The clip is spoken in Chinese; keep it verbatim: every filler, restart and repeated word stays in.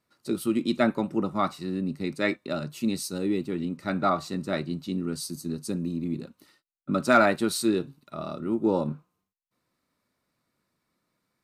这个数据一旦公布的话，其实你可以在呃去年十二月就已经看到，现在已经进入了实质的正利率了。那么再来就是呃，如果